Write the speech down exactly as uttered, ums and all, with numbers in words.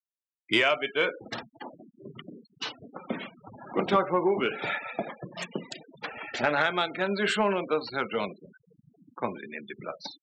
Ja, bitte. Guten Tag, Frau Grubel. Herrn Heimann kennen Sie schon und das ist Herr Johnson. Kommen Sie, nehmen Sie Platz.